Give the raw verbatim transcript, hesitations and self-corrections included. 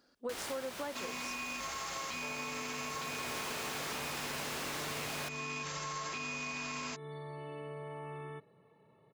What sort of ledgers?